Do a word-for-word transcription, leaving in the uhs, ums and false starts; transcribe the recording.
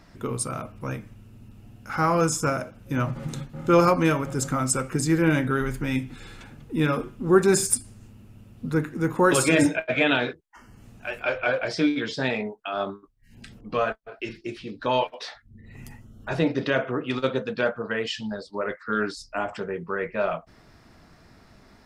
goes up. Like, how is that, you know, Bill, help me out with this concept, because you didn't agree with me. You know, we're just, the the court. Well, again, again, I, I, I, I see what you're saying, um, but if, if you've got, I think the depri- you look at the deprivation as what occurs after they break up.